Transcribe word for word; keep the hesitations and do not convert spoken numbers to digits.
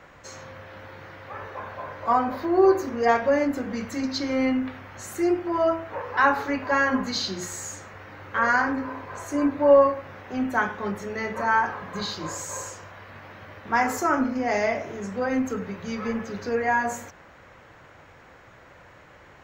On food, we are going to be teaching simple African dishes and simple intercontinental dishes. My son here is going to be giving tutorials